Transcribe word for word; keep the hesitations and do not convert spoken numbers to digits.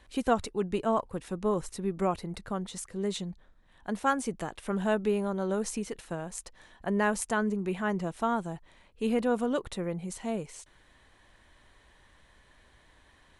She thought it would be awkward for both to be brought into conscious collision, and fancied that, from her being on a low seat at first, and now standing behind her father, he had overlooked her in his haste.